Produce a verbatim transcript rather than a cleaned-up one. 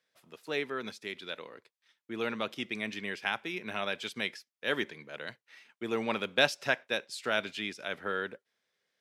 the flavor and the stage of that org. We learn about keeping engineers happy and how that just makes everything better. We learn one of the best tech debt strategies I've heard